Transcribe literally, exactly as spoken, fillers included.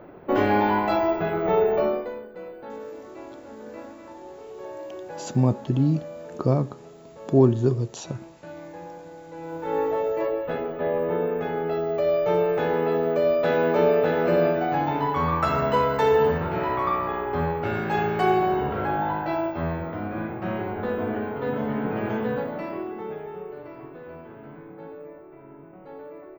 Смотри, как пользоваться.